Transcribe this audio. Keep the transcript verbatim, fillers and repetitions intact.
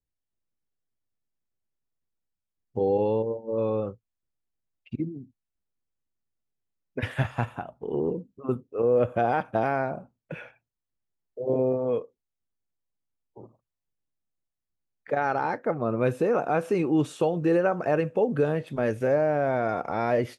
Pô, que. Ô, doutor. Ô, caraca, mano, mas sei lá, assim, o som dele era, era empolgante, mas é a,